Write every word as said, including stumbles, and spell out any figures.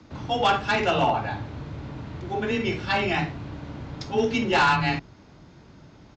ก็วัดไข้ตลอดอ่ะกูไม่ได้มีไข้ไงกูกินยาไง